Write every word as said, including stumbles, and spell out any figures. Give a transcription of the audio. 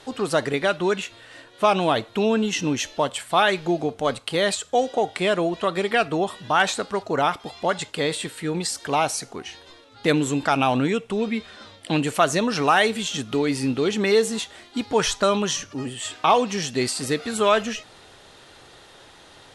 outros agregadores, vá no iTunes, no Spotify, Google Podcast ou qualquer outro agregador, basta procurar por podcast Filmes Clássicos. Temos um canal no YouTube, onde fazemos lives de dois em dois meses e postamos os áudios destes episódios